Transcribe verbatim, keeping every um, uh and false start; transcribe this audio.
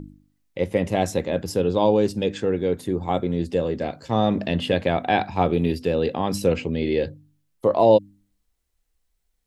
A fantastic episode as always. Make sure to go to hobby news daily dot com and check out at Hobby News Daily on social media for all